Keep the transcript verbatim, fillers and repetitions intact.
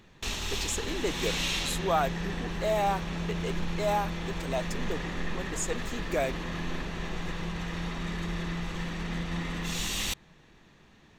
da casa'in da biyar zuwa dubu ɗaya da ɗari ɗaya da talatin da hudu, wanda Sarki Gari